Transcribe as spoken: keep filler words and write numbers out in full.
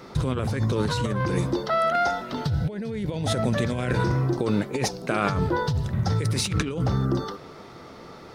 Con el afecto de siempre. Bueno, y vamos a continuar con esta, este ciclo